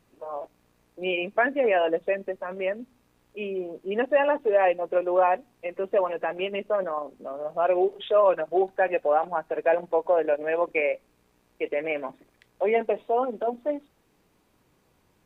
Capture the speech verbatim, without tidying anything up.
no, mi infancia y adolescentes también, y, y no se da en la ciudad, en otro lugar. Entonces, bueno, también eso no, no, nos da orgullo, nos gusta que podamos acercar un poco de lo nuevo que, que tenemos. Hoy empezó, entonces,